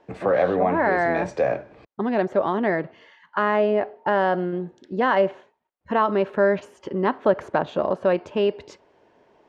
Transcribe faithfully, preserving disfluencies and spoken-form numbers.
for everyone sure. who's missed it. Oh my God, I'm so honored. I, um, yeah, I put out my first Netflix special. So I taped